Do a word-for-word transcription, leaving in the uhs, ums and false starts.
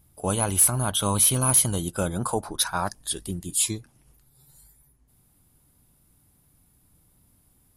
国亚利桑那州希拉县的一个人口普查指定地区。